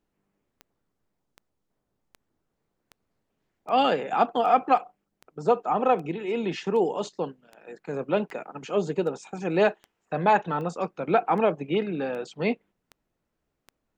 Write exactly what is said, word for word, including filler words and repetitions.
اه عمرو عمرو بالظبط. عمرو عبد الجليل ايه اللي يشهره اصلا كازابلانكا؟ انا مش قصدي كده، بس حاسس ان هي سمعت مع الناس اكتر. لا عمرو عبد الجليل آه، اسمه ايه،